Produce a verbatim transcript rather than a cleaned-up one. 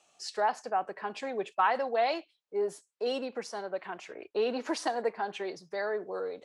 stressed about the country, which, by the way, is eighty percent of the country. eighty percent of the country is very worried